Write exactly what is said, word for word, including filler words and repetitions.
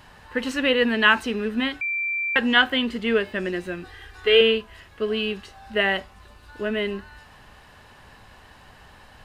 participated in the Nazi movement. It had nothing to do with feminism. They believed that women